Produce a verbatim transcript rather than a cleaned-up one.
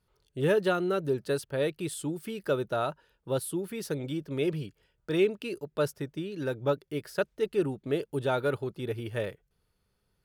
यह जानना दिलचस्प है कि सूफ़ी कविता, व सूफ़ी संगीत में भी, प्रेम की उपस्थिति लगभग एक सत्य के रूप में उजागर होती रही है.